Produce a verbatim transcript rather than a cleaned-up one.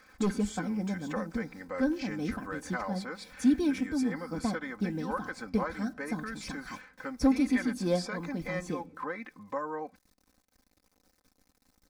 那些烦人的能量盾根本没法被击穿，即便是动物核弹也没法对它造成伤害。从这些细节我们会发现，